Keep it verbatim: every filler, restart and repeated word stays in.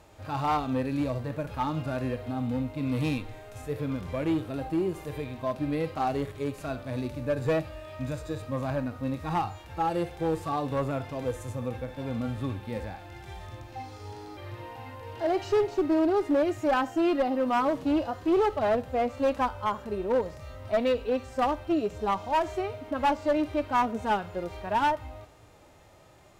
कहा मेरे लिए ओहदे पर काम जारी रखना मुमकिन नहीं। इस्तीफे में बड़ी गलती। इस्तीफे की कॉपी में तारीख एक साल पहले की दर्ज है। जस्टिस मुज़ाहिर नकवी ने कहा तारीख को साल दो हज़ार चौबीस से सदर करते हुए मंजूर किया जाए। इलेक्शन ट्रिब्यूनल्स में सियासी रहनुमाओं की अपीलों पर फैसले का आखिरी रोज। एन ए एक सौ तीस लाहौर से नवाज शरीफ के कागजात दुरुस्त करार।